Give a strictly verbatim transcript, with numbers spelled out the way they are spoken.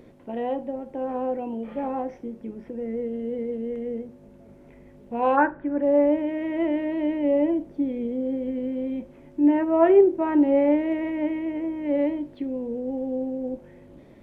Pred oltárom ugásítju svét. Facciu reci, ne volim paneciu,